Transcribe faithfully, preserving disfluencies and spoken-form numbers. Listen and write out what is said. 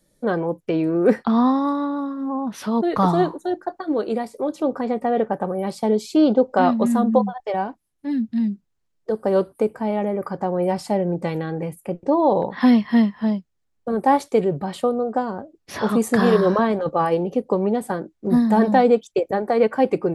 なのっていう、ああ、そうそういう、そういう、か。そういう方もいらっしゃ、もちろん会社で食べる方もいらっしゃるし、どっかうんうお散歩んがてら、うん。うんうん。どっか寄って帰られる方もいらっしゃるみたいなんですけど、はいはいはい。その出してる場所のが、オフそうィスビルのか。前の場合に結構皆さんうんうん。団体で来て、団体で帰ってくる